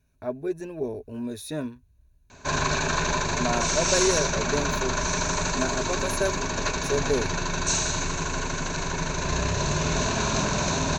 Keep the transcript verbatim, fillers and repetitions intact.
abɔdzen wɔ mbɔsuam na ɔbɛyɛ ɔbɛnfo na abakɔsɛm kyerɛ dɛ